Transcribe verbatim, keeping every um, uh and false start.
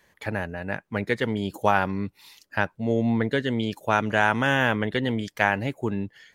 ขนาดนั้นนะมันก็จะมีความหักมุมมันก็จะมีความดราม่ามันก็จะมีการให้คุณ